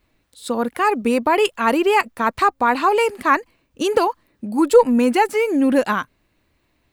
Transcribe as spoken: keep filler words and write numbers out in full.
ᱥᱚᱨᱠᱟᱨ ᱵᱮᱵᱟᱹᱲᱤᱡ ᱟᱹᱨᱤ ᱨᱮᱭᱟᱜ ᱠᱟᱛᱷᱟ ᱯᱟᱲᱦᱟᱣ ᱞᱮᱱᱠᱷᱟᱱ ᱤᱧ ᱫᱚ ᱜᱩᱡᱩᱜ ᱢᱮᱡᱟᱡ ᱨᱤᱧ ᱧᱩᱨᱦᱟᱹᱜᱼᱟ ᱾